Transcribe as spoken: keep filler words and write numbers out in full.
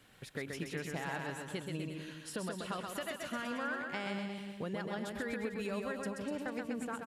great teachers have as kids need so much help. Set a timer, and when that lunch period would be over, it's okay if everything's not